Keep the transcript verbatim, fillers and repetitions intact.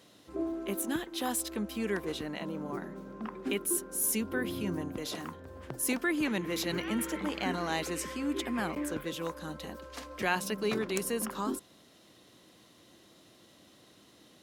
It's not just computer vision anymore. It's superhuman vision. Superhuman vision instantly analyzes huge amounts of visual content, drastically reduces cost